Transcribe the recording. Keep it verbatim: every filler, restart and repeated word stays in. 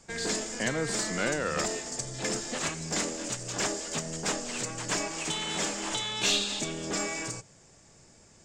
And a snare.